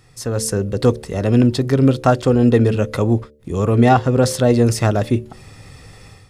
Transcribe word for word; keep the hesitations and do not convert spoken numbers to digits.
ሰበሰበበት ወቅት ያለ ምንም ችግር ምርታቸውን እንደሚረከቡ የኦሮሚያ ህብረት ስራ ኤጀንሲ ኃላፊ